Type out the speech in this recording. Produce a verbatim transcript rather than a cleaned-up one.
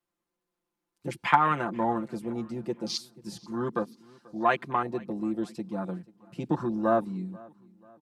There's power in that moment, because when you do get this, this group of like-minded believers together, people who love you,